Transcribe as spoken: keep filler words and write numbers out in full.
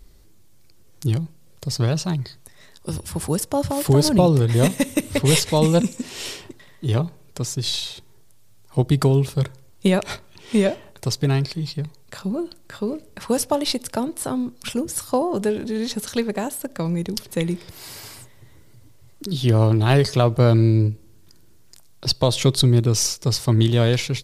Ja, das wäre es eigentlich. Von Fußball fällt Fußballer, ja. Fußballer. Ja, das ist Hobbygolfer. Ja, ja. Das bin eigentlich ich, ja. Cool, cool. Fußball ist jetzt ganz am Schluss gekommen, oder ist das ein bisschen vergessen gegangen in der Aufzählung? Ja, nein, ich glaube, ähm, es passt schon zu mir, dass, dass Familie an erster